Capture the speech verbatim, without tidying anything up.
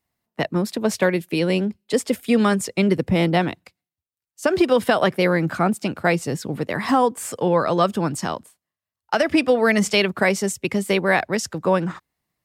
that most of us started feeling just a few months into the pandemic. Some people felt like they were in constant crisis over their health or a loved one's health. Other people were in a state of crisis because they were at risk of going